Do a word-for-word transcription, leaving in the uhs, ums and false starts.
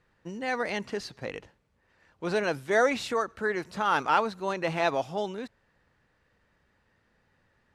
never anticipated was that in a very short period of time, I was going to have a whole new